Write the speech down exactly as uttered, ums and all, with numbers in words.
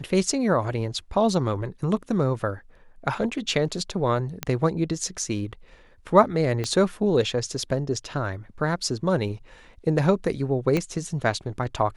Facing your audience, pause a moment and look them over. A hundred chances to one, they want you to succeed. For what man is so foolish as to spend his time, perhaps his money, in the hope that you will waste his investment by talking